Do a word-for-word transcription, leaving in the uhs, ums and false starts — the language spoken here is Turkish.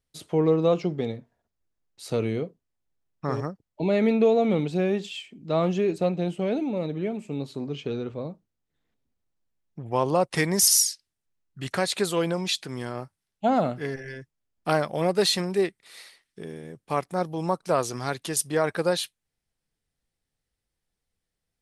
sporları daha çok beni sarıyor. Hı Ee, hı. Ama emin de olamıyorum. Mesela hiç daha önce sen tenis oynadın mı? Hani biliyor musun nasıldır şeyleri falan? Valla tenis birkaç kez oynamıştım ya. Ha. Ee, aynen, ona da şimdi e, partner bulmak lazım. Herkes bir arkadaş